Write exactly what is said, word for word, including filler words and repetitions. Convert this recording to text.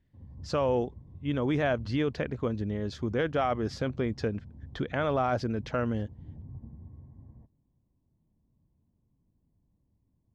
So, you know, we have geotechnical engineers who their job is simply to to analyze and determine